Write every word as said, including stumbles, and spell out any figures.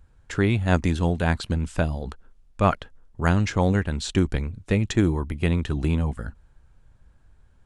tree have these old axemen felled, but, round-shouldered and stooping, they too are beginning to lean over.